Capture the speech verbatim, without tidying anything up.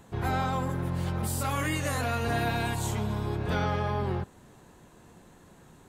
I'm sorry that I let you down.